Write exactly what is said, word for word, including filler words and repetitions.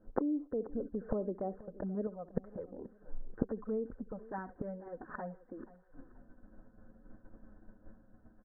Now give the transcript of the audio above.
These they put before the guests at the middle of the tables, but the great people sat there near the high seats.